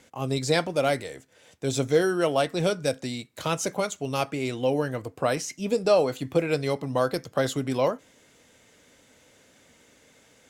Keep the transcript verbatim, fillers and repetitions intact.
On the example that I gave, there's a very real likelihood that the consequence will not be a lowering of the price, even though if you put it in the open market, the price would be lower.